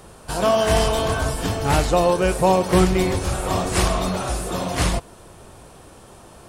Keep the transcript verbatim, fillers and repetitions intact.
عذاب پاک کنی